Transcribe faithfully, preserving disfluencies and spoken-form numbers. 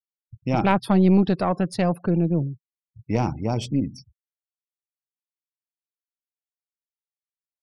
Ja. In plaats van je moet het altijd zelf kunnen doen. Ja, juist niet.